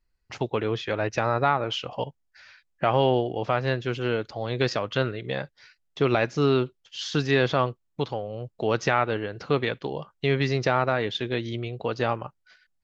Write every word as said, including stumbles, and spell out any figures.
出国留学来加拿大的时候，然后我发现就是同一个小镇里面，就来自世界上不同国家的人特别多，因为毕竟加拿大也是个移民国家嘛。